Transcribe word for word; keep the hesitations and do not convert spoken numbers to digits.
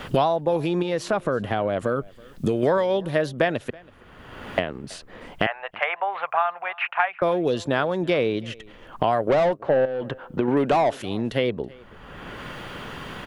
While Bohemia suffered, however, the world has benefited. And the tables upon which Tycho was now engaged are well called the Rudolphine table.